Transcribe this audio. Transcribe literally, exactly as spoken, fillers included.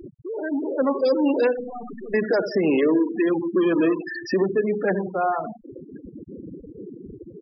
Eu não, eu não, eu, assim, eu, eu fui eleito. Se você me perguntar